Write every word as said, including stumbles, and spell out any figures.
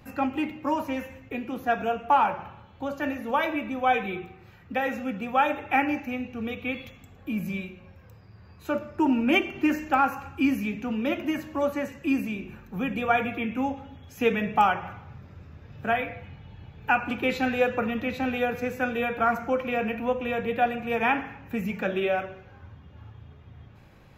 This complete process into several parts. Question is why we divide it. Guys, we divide anything to make it easy. So to make this task easy, to make this process easy, we divide it into seven parts, right? Application layer, presentation layer, session layer, transport layer, network layer, data link layer and physical layer.